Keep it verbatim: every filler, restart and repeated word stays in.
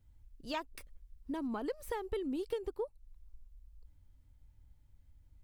యాక్. నా మలం శాంపిల్ మీకెందుకు?